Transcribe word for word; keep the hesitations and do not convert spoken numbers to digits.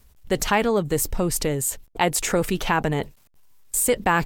The title of this post is Ed's Trophy Cabinet. Sit back